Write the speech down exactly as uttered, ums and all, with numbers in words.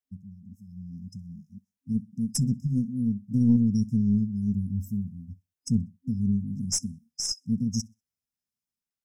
But, but to the point where they know they can eliminate it and afford to buy all their stocks. Like I just